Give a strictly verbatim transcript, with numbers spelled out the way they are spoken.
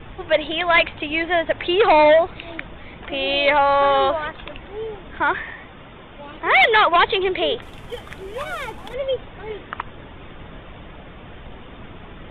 But he likes to use it as a pee hole. Pee hole. Huh? I am not watching him pee. Yeah, it's gonna be free.